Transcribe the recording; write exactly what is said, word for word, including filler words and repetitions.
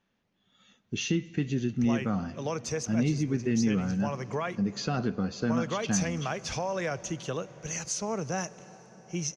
The sheep fidgeted nearby, a lot of test uneasy with their new owner one of the great, and excited by so much change. One of the great teammates, highly articulate, but outside of that, he's